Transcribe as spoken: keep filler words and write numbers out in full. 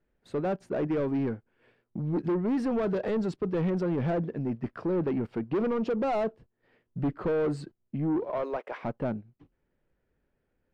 So that's the idea over here. The reason why the angels put their hands on your head and they declare that you're forgiven on Shabbat, because you are like a hatan.